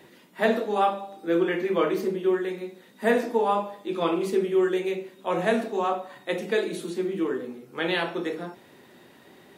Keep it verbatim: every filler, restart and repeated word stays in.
Health को आप regulatory body से भी जोड़ लेंगे, हेल्थ को आप इकोनॉमी से भी जोड़ लेंगे और हेल्थ को आप एथिकल इशू से भी जोड़ लेंगे। मैंने आपको देखा